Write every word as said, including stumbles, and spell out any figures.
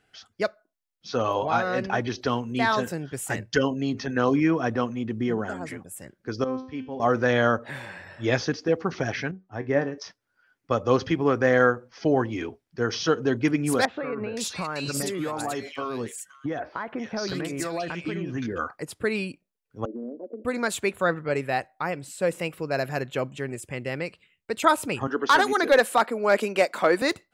Yep. So I, I just don't need to. I don't need to know you. I don't need to be around you because those people are there. Yes, it's their profession. I get it, but those people are there for you. They're they're giving you especially a in these times to make your life early. Yes, I can tell you, to make your life easier. It's pretty. Like, pretty much speak for everybody that I am so thankful that I've had a job during this pandemic. But trust me, I don't want to go to fucking work and get COVID.